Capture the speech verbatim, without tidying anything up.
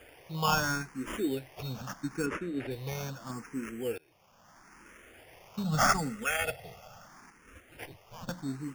admire Yeshua because he was a man of his word. He was so radical. Radical. He